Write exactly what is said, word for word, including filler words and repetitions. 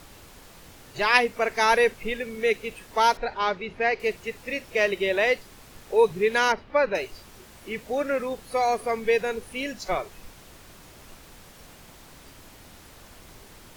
जाहि प्रकारे फिल्म में किछु पात्र आ विषय के चित्रित कैल गेल अछि ओ घृणास्पद अछि। ई पूर्ण रूप से असंवेदनशील छल।